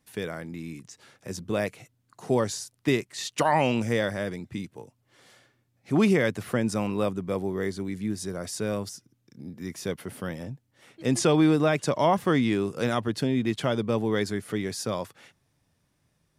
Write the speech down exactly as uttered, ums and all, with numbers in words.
fit our needs as black, coarse, thick, strong hair-having people. We here at the Friend Zone love the bevel razor. We've used it ourselves, except for Fran. And so we would like to offer you an opportunity to try the bevel razor for yourself.